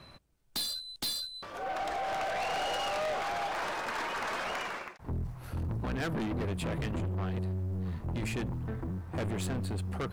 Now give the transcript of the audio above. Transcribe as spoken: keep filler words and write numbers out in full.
Whenever you get a check engine light, you should have your senses perk